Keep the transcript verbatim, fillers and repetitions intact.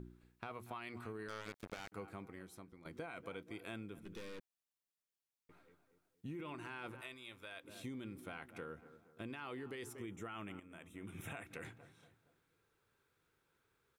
have a fine career at a tobacco company or something like that. But at the end of the day, you don't have any of that human factor. And now you're basically drowning in that human factor.